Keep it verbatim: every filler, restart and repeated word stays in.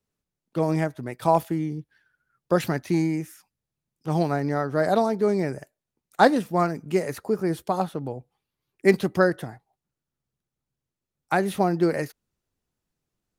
going have to make coffee, brush my teeth, the whole nine yards, right? I don't like doing any of that. I just want to get as quickly as possible into prayer time. I just want to do it as